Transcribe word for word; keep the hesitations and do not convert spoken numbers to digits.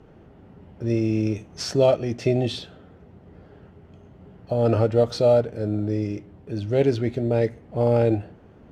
the slightly tinged iron hydroxide and the as red as we can make iron